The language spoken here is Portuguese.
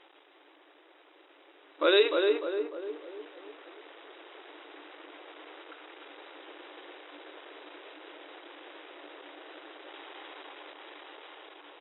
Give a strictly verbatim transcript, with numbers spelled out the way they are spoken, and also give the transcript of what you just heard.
Olha isso, olha isso, olha isso. Olha isso.